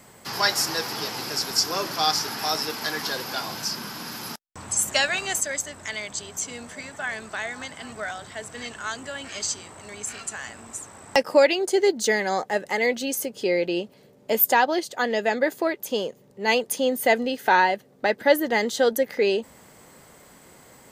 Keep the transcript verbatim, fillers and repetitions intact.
quite significant because of its low cost and positive energetic balance. Discovering a source of energy to improve our environment and world has been an ongoing issue in recent times. According to the Journal of Energy Security, established on November fourteenth, nineteen seventy-five by Presidential Decree